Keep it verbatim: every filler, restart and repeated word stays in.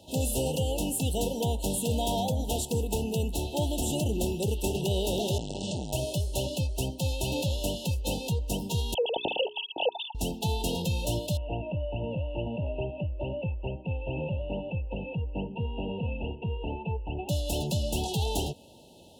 Көздерің сиқырлы, сені алғаш көргеннен болып жүрмін бір түрлі.